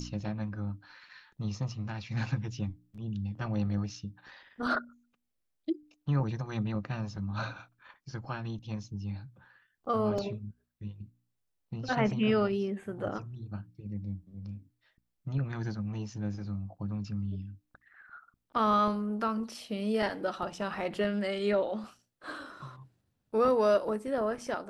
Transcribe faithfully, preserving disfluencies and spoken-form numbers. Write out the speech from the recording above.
写在那个你申请大学的那个简历里面，但我也没有写，因为我觉得我也没有干什么，就是花了一天时间，然后哦，去对，对，那还算是一个挺有意思生活的。经历吧。对对对对对，你有没有这种类似的这种活动经历呀？嗯，当群演的好像还真没有。哦，不过我我记得我小的